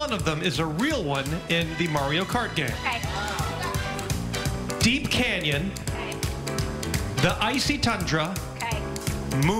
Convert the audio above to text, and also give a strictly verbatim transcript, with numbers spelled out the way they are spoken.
One of them is a real one in the Mario Kart game. Okay. Deep Canyon. Okay. The Icy Tundra. Okay. Moon